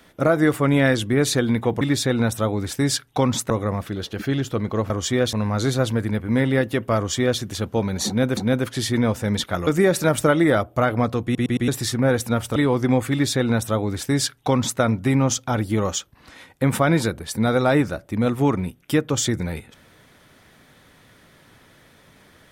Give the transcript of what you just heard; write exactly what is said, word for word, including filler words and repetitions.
Ραδιοφωνία ες μπι ες, ελληνικό προφίλ, Έλληνας τραγουδιστής, κονστά πρόγραμμα, φίλες και φίλοι. Στο μικρό παρουσίαση μαζί σας με την επιμέλεια και παρουσίαση της επόμενης συνέντευξης είναι ο Θέμης Καλός. Οδεία στην Αυστραλία. Πραγματοποιεί στις ημέρες στην Αυστραλία ο δημοφιλής Έλληνας τραγουδιστής Κωνσταντίνος Αργυρός. Εμφανίζεται στην Αδελαΐδα, τη Μελβούρνη και το Σίδνεϊ.